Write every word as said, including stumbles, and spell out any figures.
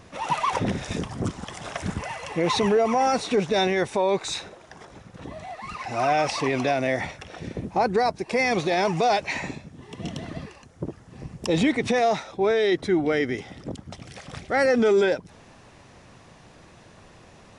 There's some real monsters down here, folks. I see them down there. I dropped the cams down, but as you can tell, way too wavy. Right in the lip.